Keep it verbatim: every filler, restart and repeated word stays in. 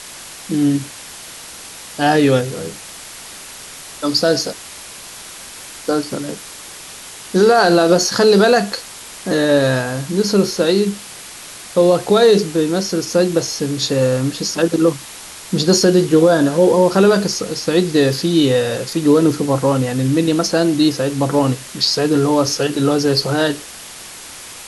امم. ايوه ايوه ايوه. ده مسلسل. مسلسل أيوة. لا لا، بس خلي بالك، آه نسر الصعيد هو كويس بيمثل الصعيد، بس مش مش الصعيد اللي هو، مش ده الصعيد الجواني. هو هو خلي بالك، الص- الصعيد فيه في جواني وفي براني. يعني المنيا مثلا دي صعيد براني، مش الصعيد اللي هو الصعيد اللي هو زي سوهاج.